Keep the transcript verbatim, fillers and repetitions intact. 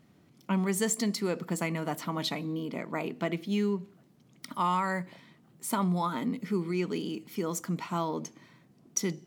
I'm resistant to it because I know that's how much I need it, right? But if you are someone who really feels compelled to